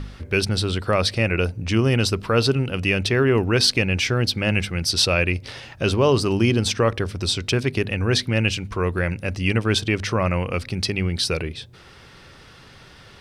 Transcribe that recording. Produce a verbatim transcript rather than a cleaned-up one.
businesses across Canada, Julian is the president of the Ontario Risk and Insurance Management Society, as well as the lead instructor for the Certificate in Risk Management program at the University of Toronto of Continuing Studies.